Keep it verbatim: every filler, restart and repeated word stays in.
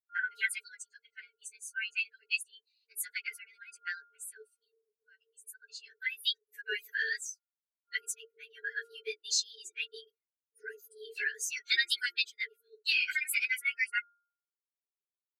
um, yeah, psychology of the kind of business oriented or investing and stuff like that. So I really want to develop myself in work and business all this year. But I think for both of us, I can speak maybe on behalf of you, but this year is a big growth year for us. Yeah, and I think I've mentioned that before. Yeah, one hundred percent, and that's when it goes back